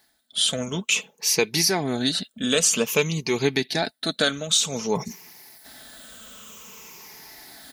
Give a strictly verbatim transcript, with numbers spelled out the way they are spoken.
Son look, sa bizarrerie laissent la famille de Rebecca totalement sans voix.